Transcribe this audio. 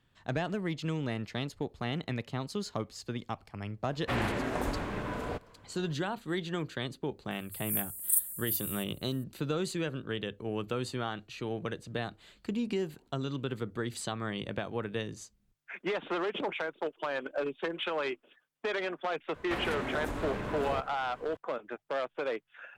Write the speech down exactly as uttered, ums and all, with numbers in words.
about the Regional Land Transport Plan and the Council's hopes for the upcoming budget announcement. So the draft Regional Transport Plan came out recently, and for those who haven't read it or those who aren't sure what it's about, could you give a little bit of a brief summary about what it is? Yes, the Regional Transport Plan is essentially setting in place the future of transport for uh, Auckland, for our city.